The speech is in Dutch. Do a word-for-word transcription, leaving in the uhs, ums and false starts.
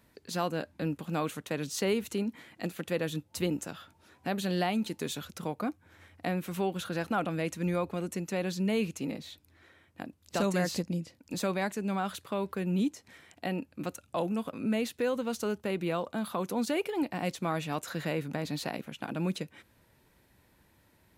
Ze hadden een prognose voor twintig zeventien en voor twintig twintig. Daar hebben ze een lijntje tussen getrokken. En vervolgens gezegd, nou, dan weten we nu ook wat het in twintig negentien is. Nou, dat zo werkt is, het niet. Zo werkt het normaal gesproken niet. En wat ook nog meespeelde was dat het P B L een grote onzekerheidsmarge had gegeven bij zijn cijfers. Nou, dan moet je